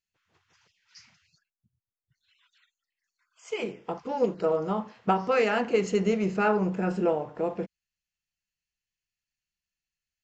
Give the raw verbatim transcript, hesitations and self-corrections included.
Sì, appunto, no? Ma poi anche se devi fare un trasloco,